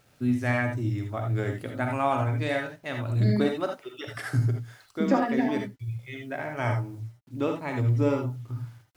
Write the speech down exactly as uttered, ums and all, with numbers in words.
Tuy ra thì mọi người, kiểu, đang lo lắng cho em ấy, thế là mọi người Ừm. quên mất cái việc quên mất Chuẩn, cái việc chuẩn. em đã làm đốt hai đống rơm.